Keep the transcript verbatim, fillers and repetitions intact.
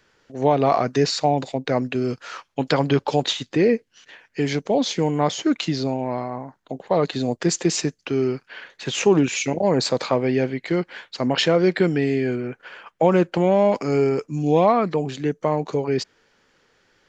voilà, à descendre en termes de, en termes de quantité. Et je pense qu'il y en a ceux qui ont, euh, donc voilà, qu'ils ont testé cette, euh, cette solution et ça travaillait avec eux, ça marchait avec eux. Mais euh, honnêtement, euh, moi, donc je ne l'ai pas encore essayé.